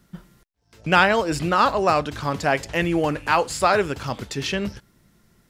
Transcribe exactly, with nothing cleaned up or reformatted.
Niall is not allowed to contact anyone outside of the competition,